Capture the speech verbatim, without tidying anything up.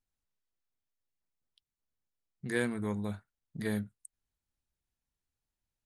جامد والله. جامد.